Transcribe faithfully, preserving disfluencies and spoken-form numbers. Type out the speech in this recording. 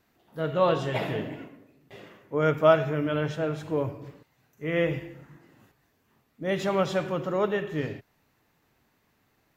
da dođete u eparhiju Mileševsku i mi ćemo se potruditi